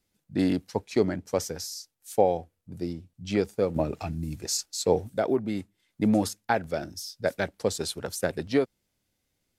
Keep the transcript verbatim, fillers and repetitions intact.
the procurement process for the geothermal on Nevis. So that would be the most advanced that that process would have started. Geo